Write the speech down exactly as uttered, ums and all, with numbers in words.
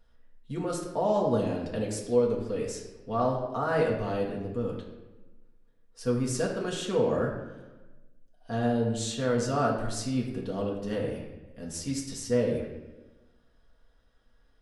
You must all land and explore the place, while I abide in the boat. So he set them ashore, and Shahrazad perceived the dawn of day, and ceased to say,